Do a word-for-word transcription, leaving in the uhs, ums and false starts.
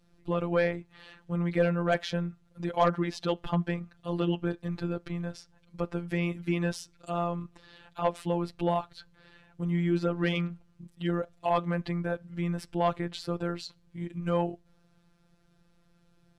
blood away when we get an erection. The artery is still pumping a little bit into the penis, but the vein, venous um, outflow is blocked. When you use a ring, you're augmenting that venous blockage, so there's no